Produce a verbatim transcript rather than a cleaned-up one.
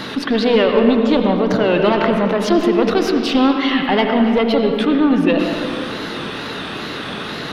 Ce que j'ai euh, omis de dire dans, votre, dans la présentation, c'est votre soutien à la candidature de Toulouse